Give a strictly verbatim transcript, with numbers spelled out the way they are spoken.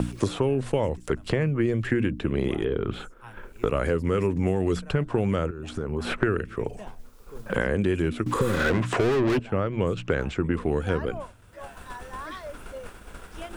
The sole fault that can be imputed to me is that I have meddled more with temporal matters than with spiritual, and it is a crime for which I must answer before heaven.